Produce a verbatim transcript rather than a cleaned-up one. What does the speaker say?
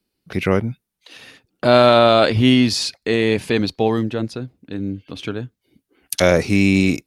Peter Iden? Uh, he's a famous ballroom dancer in Australia. Uh, he